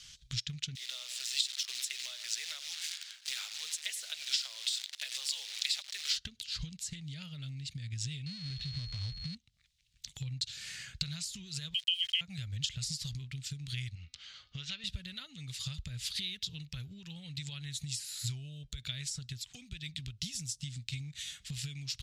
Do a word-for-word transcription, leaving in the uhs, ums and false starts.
bestimmt schon jeder für sich schon zehnmal gesehen haben. Wir haben uns S angeschaut. Einfach so. Ich habe den bestimmt schon zehn Jahre lang nicht mehr gesehen, möchte ich mal behaupten. Und dann hast du selber gefragt, ja Mensch, lass uns doch über den Film reden. Und das habe ich bei den anderen gefragt, bei Fred und bei Udo, und die waren jetzt nicht so begeistert, jetzt unbedingt über diesen Stephen King-Verfilmung